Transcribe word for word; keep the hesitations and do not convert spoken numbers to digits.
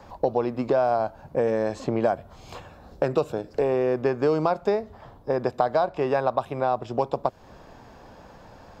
o políticas eh, similares. Entonces, eh, desde hoy martes, eh, destacar que ya en la página presupuestos